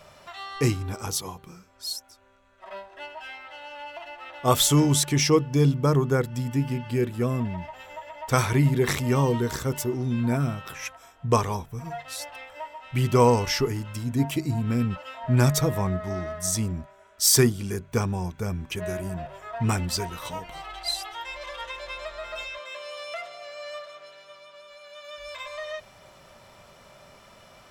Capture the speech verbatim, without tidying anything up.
عین عذاب است. افسوس که شد دلبر و در دیده گریان، تحریر خیال خط او نقش برابر است. بیدار شو ای دیده که ایمن نتوان بود زین سیل دمادم که در این منزل خواب است.